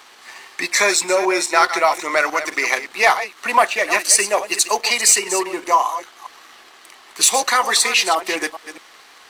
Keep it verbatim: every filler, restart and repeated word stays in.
Because no is knock it off no matter what the behavior. Yeah, pretty much, yeah, you have to say no. It's okay to say no to your dog. This whole conversation out there that